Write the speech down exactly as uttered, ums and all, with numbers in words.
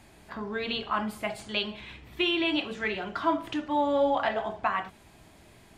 a really unsettling feeling. It was really uncomfortable, a lot of bad